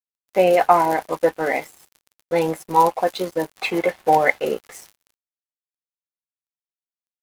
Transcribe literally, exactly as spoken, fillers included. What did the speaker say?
They are oviparous, laying small clutches of two to four eggs.